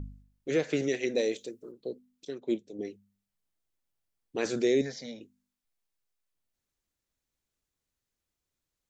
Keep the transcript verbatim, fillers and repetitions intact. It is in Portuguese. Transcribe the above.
Eu já fiz minha renda extra, então tô tranquilo também. Mas o deles, assim,